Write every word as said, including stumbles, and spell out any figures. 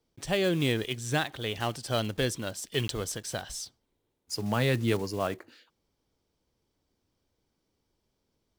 Teo knew exactly how to turn the business into a success. So my idea was like,